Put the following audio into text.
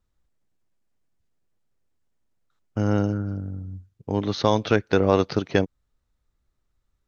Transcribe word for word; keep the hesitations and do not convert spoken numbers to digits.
Ha, orada soundtrackleri aratırken